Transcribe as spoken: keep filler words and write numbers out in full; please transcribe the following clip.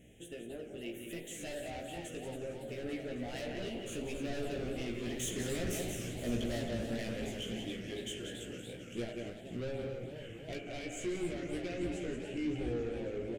that work with a fixed set of objects that will work very reliably, so we know that it will be a good experience, and the development parameters should be a good experience with it. Yeah, yeah. Well, I, I assume that the guy who started Keyhole